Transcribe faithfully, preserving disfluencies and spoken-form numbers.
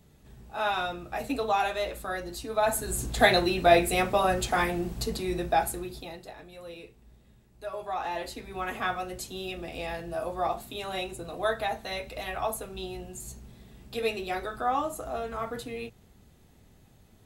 Um, I think a lot of it for the two of us is trying to lead by example and trying to do the best that we can to emulate the overall attitude we want to have on the team and the overall feelings and the work ethic. And it also means giving the younger girls an opportunity